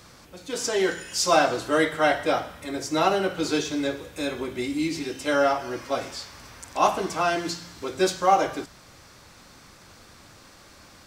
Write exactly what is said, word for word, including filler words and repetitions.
Let's just say your slab is very cracked up and it's not in a position that it would be easy to tear out and replace. Oftentimes with this product,